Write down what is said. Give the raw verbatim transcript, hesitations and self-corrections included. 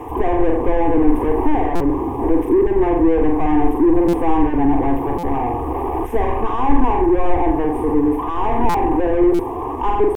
So with golden and prepared, it's even more beautiful and it's even stronger than it was before. So how have your adversities, how have those opportunities